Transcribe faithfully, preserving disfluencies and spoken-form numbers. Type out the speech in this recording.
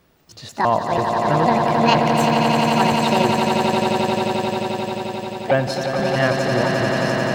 Just start with connect on a two. Francis,